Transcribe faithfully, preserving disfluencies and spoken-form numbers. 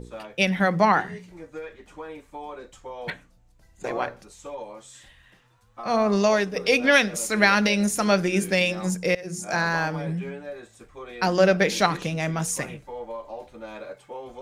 So in her bar. You can convert your twenty-four to twelve. Say what? The source. Oh Lord, the ignorance surrounding some of these things is um, a little bit shocking, I must say.